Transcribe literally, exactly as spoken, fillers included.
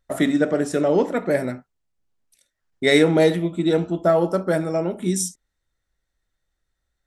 A ferida apareceu na outra perna. E aí o médico queria amputar a outra perna, ela não quis.